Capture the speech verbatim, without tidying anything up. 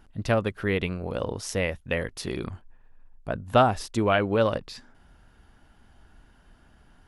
until the creating will saith thereto, but thus do I will it.